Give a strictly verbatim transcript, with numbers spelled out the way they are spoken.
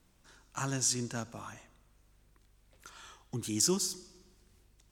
Alle sind dabei. Und Jesus?